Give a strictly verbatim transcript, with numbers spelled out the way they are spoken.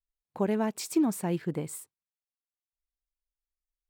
これは父の財布です。